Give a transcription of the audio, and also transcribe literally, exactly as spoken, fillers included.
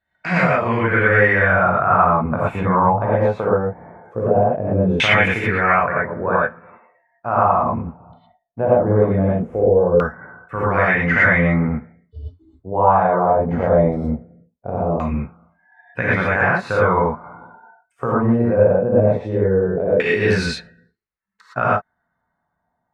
a little bit of a, uh, um, a funeral, I guess, for, for that, and then just trying to figure out, like, what, um, that really meant for, for riding training, why ride and train, um, things like that. So, for me, the, the next year is, uh,